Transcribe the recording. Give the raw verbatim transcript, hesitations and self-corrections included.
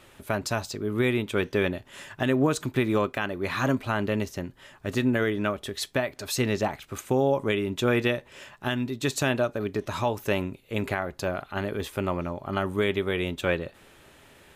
Fantastic. We really enjoyed doing it, and it was completely organic. We hadn't planned anything. I didn't really know what to expect. I've seen his act before, really enjoyed it, and it just turned out that we did the whole thing in character, and it was phenomenal, and I really really enjoyed it.